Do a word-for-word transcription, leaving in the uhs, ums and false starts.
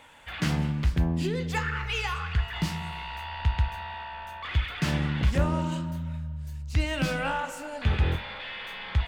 You drive me up. Your generosity